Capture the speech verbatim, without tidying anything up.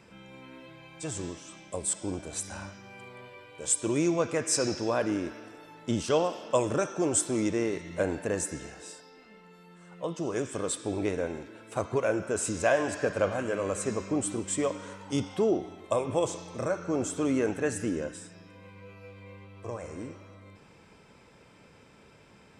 Jesús els contestà: destruïu aquest santuari i jo el reconstruiré en tres dies. Els jueus respongueren: fa quaranta-sis anys que treballen a la seva construcció i tu el vols reconstruir en tres dies. Però ell